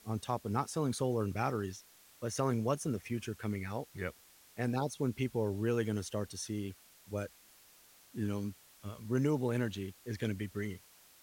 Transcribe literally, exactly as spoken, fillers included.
on top of not selling solar and batteries, but selling what's in the future coming out. Yep. And that's when people are really going to start to see what, you know, uh, renewable energy is going to be bringing.